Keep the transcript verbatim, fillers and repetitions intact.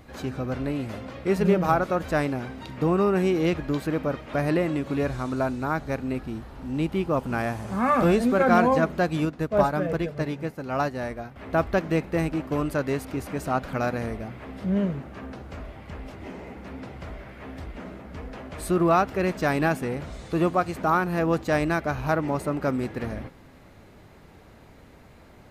अच्छी खबर नहीं है। इसलिए भारत और चाइना दोनों ने ही एक दूसरे पर पहले न्यूक्लियर हमला ना करने की नीति को अपनाया है। तो इस प्रकार जब तक युद्ध पारंपरिक तरीके से लड़ा जाएगा तब तक देखते हैं कि कौन सा देश किसके साथ खड़ा रहेगा। शुरुआत करें चाइना से, तो जो पाकिस्तान है वो चाइना का हर मौसम का मित्र है।